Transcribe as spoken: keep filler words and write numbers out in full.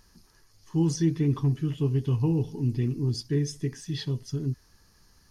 Fuhr sie den Computer wieder hoch, um den U S B-Stick sicher zu entfernen.